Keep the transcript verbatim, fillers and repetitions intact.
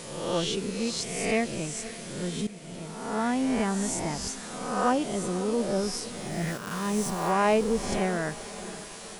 She could reach the staircase. Virginia came flying down the steps, white as a little ghost, and her eyes wide with terror.